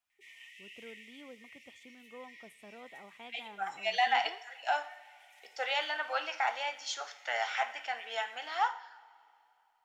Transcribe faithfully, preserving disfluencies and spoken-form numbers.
وتروليه وممكن تحشيه من جوه مكسرات او حاجه أيوة هي او لا لا كده. الطريقة الطريقة اللي أنا بقولك عليها دي شفت حد كان بيعملها